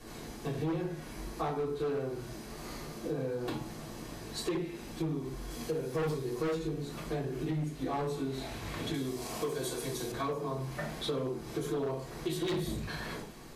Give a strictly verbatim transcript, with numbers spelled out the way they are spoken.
And here I would uh, uh, stick to uh, posing the questions and leave the answers to Professor Vincent Kaufmann. So the floor is his.